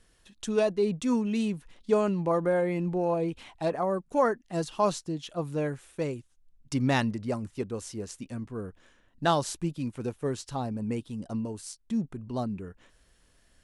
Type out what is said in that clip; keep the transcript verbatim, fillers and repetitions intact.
to that they do leave yon barbarian boy at our court as hostage of their faith," demanded young Theodosius the emperor, now speaking for the first time and making a most stupid blunder.